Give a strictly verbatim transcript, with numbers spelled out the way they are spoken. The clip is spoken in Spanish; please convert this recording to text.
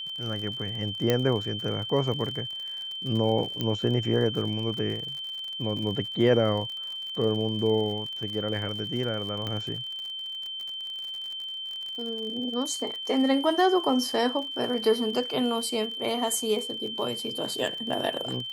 en la que pues entiendes o sientes las cosas, porque no, no significa que todo el mundo te, no, no te quiera o todo el mundo se quiera alejar de ti, la verdad no es así. Mm, No sé, tendré en cuenta tu consejo, pero yo siento que no siempre es así ese tipo de situaciones, la verdad.